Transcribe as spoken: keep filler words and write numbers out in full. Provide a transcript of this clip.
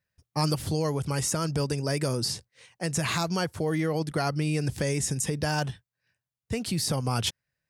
on the floor with my son building Legos, and to have my four-year-old grab me in the face and say, Dad, thank you so much.